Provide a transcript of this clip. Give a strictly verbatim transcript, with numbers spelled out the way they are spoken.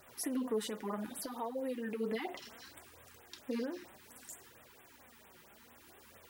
single crochet போடணும். So how we will do that? We will